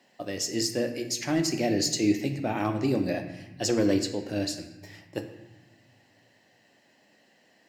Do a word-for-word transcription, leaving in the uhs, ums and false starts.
this is that it's trying to get us to think about Alma the Younger as a relatable person. The